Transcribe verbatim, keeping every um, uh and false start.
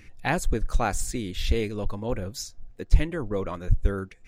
As with Class C Shay locomotives, the tender rode on the third